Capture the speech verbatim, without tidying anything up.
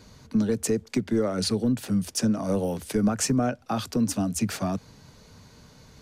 Rezeptgebühr, also rund fünfzehn Euro für maximal achtundzwanzig Fahrten.